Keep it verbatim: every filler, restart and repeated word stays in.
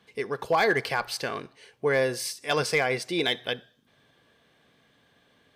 It required a capstone, whereas L S A I S D, and I, I